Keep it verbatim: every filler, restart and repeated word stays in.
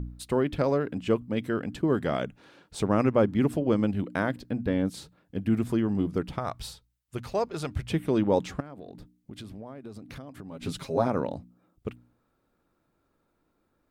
storyteller and joke maker and tour guide, surrounded by beautiful women who act and dance and dutifully remove their tops. The club isn't particularly well traveled, which is why it doesn't count for much as collateral. But